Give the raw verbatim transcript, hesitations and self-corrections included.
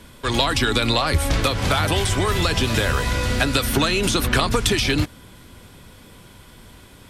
were larger than life. The battles were legendary, and the flames of competition